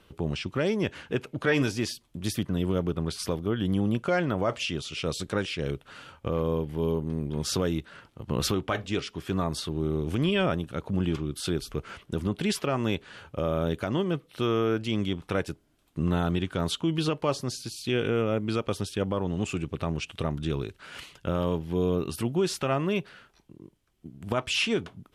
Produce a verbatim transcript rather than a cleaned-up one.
помощь Украине. Это, Украина здесь, действительно, и вы об этом, Ростислав, говорили, не уникальна. Вообще США сокращают э, в, свои, свою поддержку финансовую вне, они аккумулируют средства внутри страны, э, экономят э, деньги, тратят на американскую безопасность, безопасность и оборону, ну, судя по тому, что Трамп делает. С другой стороны, вообще